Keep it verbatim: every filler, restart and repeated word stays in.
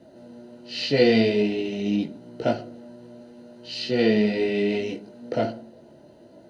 shape, shape.